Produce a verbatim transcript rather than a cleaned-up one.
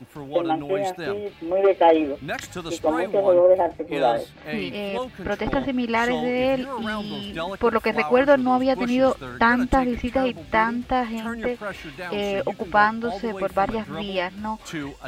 For what annoys them. Next to the spray one is eh, protestas similares de él y por lo que recuerdo no había tenido tantas visitas y tanta gente eh, ocupándose por varias vías, ¿no?